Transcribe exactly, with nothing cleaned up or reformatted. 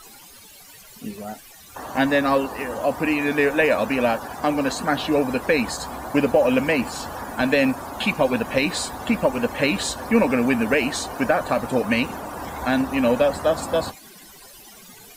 He's like, and then I'll I'll put it in a lyric later. I'll be like, I'm gonna smash you over the face with a bottle of mace, and then keep up with the pace, keep up with the pace. You're not gonna win the race with that type of talk, mate. And you know that's that's that's.